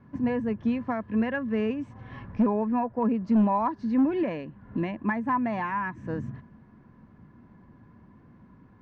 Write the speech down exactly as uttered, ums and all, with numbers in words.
Esse mês aqui foi a primeira vez que houve um ocorrido de morte de mulher, né? Mas ameaças,